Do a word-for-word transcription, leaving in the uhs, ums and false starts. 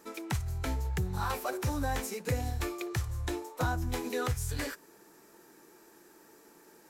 а фортуна тебе подмигнет слегка.